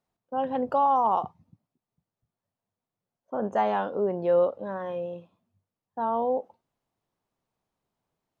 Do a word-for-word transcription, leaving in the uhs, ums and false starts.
แล้วฉันก็ สนใจอย่างอื่นเยอะไง แล้ว